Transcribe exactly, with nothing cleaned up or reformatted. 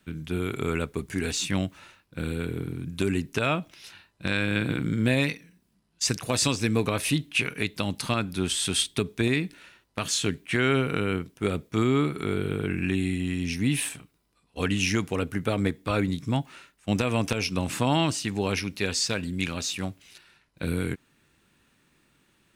de euh, la population euh, de l'État. Euh, mais cette croissance démographique est en train de se stopper parce que euh, peu à peu, euh, les Juifs, religieux pour la plupart, mais pas uniquement, font davantage d'enfants. Si vous rajoutez à ça l'immigration, euh,